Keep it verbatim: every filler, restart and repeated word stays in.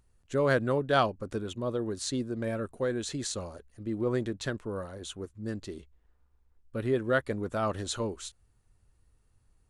Joe had no doubt but that his mother would see the matter quite as he saw it and be willing to temporize with Minty, but he had reckoned without his host.